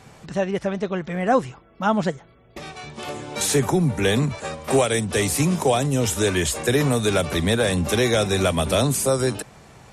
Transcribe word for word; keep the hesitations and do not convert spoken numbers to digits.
Empezar directamente con el primer audio. Vamos allá. Se cumplen cuarenta y cinco años del estreno de la primera entrega de La Matanza de...